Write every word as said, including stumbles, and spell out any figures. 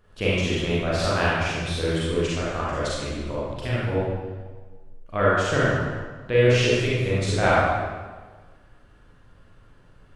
Changes made by some actions, those which by contrast may be called mechanical, are external. They are shifting things about.